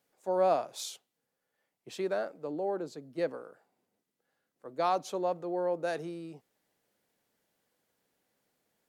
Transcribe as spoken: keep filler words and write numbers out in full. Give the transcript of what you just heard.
for us. You see that? The Lord is a giver. For God so loved the world that He